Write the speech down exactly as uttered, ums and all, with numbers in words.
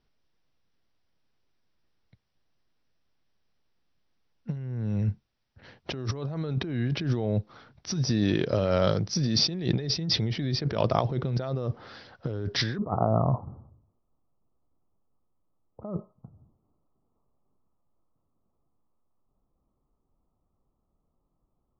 嗯，就是说他们对于这种自己呃自己心里内心情绪的一些表达会更加的呃直白啊。他